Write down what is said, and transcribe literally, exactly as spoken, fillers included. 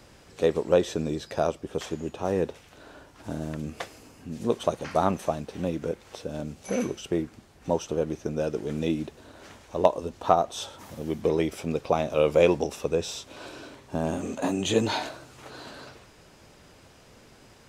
gave up racing these cars because he'd retired. Um, looks like a barn find to me, but um, there looks to be most of everything there that we need. A lot of the parts, we believe from the client, are available for this um, engine.